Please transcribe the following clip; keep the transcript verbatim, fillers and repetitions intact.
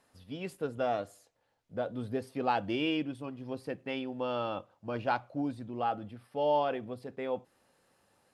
vistas das, da- dos desfiladeiros, onde você tem uma, uma jacuzzi do lado de fora e você tem a